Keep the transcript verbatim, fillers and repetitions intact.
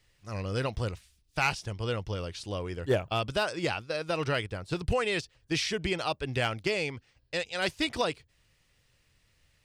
I don't know. They don't play at a fast tempo. They don't play like slow either. Yeah. Uh, but that, yeah, th- that'll drag it down. So the point is, this should be an up and down game. And, and I think like